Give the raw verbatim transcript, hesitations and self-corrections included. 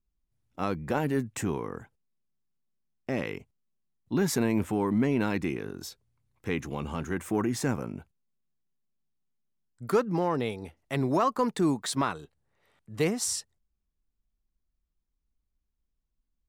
A guided tour. A. Listening for main ideas. Page one hundred forty-seven. Good morning and welcome to Uxmal. This